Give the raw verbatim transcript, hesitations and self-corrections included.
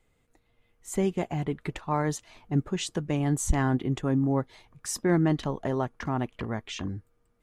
Sega added guitars and pushed the band's sound into a more experimental electronic direction.